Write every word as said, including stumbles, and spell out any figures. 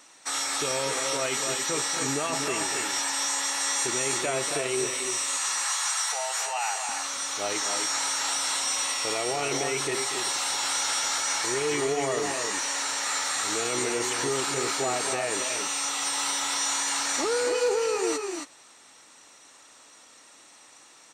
So, like, it took nothing to make that thing fall flat. Like, but I want to make it really warm, and then I'm going to screw it to the flat bench. Woo!